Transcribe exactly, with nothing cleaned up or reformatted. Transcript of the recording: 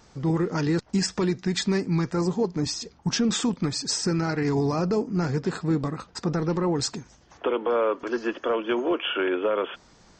Добры, але і з палітычнай мэтазгоднасці. У чым сутнасць сцэнарыя ўладаў на гэтых выбарах? Спадар Дабравольскі. Трэба глядзець праўдзе ў вочы. Зараз